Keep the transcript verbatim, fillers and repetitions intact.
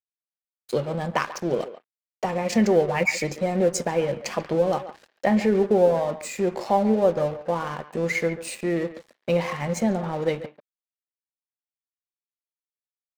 左都能打住了，大概甚至我玩十天六七百也差不多了。但是如果去康沃的话，就是去那个海岸线的话，我得